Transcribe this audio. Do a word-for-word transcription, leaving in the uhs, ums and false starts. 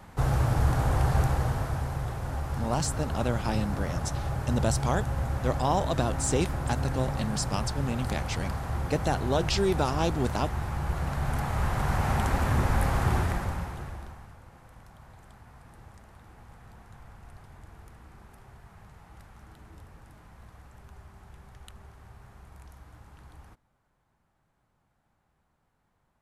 Less than other high-end brands. And the best part? They're all about safe, ethical, and responsible manufacturing. Get that luxury vibe without...